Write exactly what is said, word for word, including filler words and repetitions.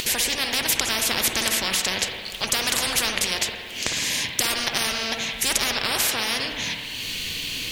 die verschiedenen Lebensbereiche als Bälle vorstellt und damit rumjongliert, dann ähm, wird einem auffallen,